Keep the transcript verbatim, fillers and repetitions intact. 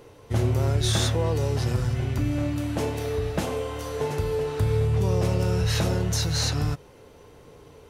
You might swallow them while I fantasize.